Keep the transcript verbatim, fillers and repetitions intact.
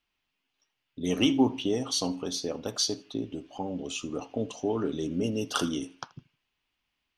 Les Ribeaupierre s'empressèrent d'accepter de prendre sous leur contrôle les Ménétrier.